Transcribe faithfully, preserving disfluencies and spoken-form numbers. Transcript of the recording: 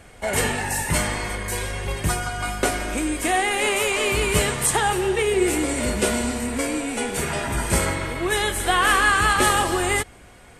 He gave to me without